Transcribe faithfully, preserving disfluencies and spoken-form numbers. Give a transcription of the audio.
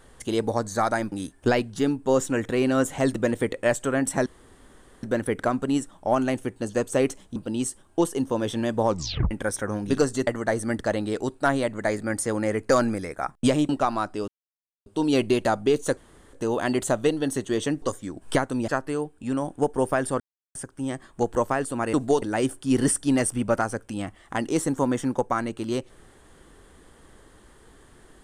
के लिए बहुत ज़्यादा like gym, personal trainers, health benefit restaurants, health benefit companies, online fitness websites, companies उस इन्फॉर्मेशन में बहुत इंटरेस्टेड होंगी, बिकॉज जितना एडवर्टाइजमेंट करेंगे उतना ही एडवर्टाइजमेंट से उन्हें रिटर्न मिलेगा। यही तुम काम आते हो, तुम ये डेटा बेच सकते हो and it's a win win situation of you. क्या तुम ये चाहते हो? यू नो वो प्रोफाइल्स और सकती हैं, वो प्रोफाइल्स तुम्हारे बोथ लाइफ की रिस्कीनेस भी बता सकती हैं एंड इस इंफॉर्मेशन को पाने के लिए